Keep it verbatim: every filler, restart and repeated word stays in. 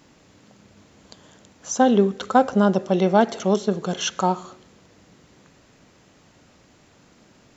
салют как надо поливать розы в горшках